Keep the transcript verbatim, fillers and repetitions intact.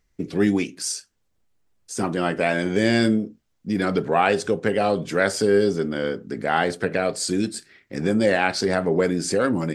in three weeks, something like that. And then, you know, the brides go pick out dresses and the, the guys pick out suits. And then they actually have a wedding ceremony.